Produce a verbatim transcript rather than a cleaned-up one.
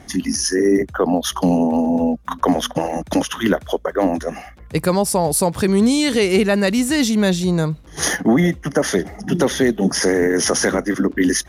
utiliser, comment est-ce qu'on, comment est-ce qu'on construit la propagande. Et comment s'en, s'en prémunir et, et l'analyser, j'imagine. Oui, tout à fait, tout à fait. Donc c'est, ça sert à développer l'esprit